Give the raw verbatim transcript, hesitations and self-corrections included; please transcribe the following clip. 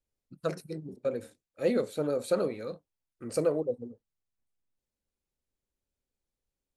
دخلت جيل مختلف. ايوه، في سنه في ثانوي، اه، من سنه اولى كمان.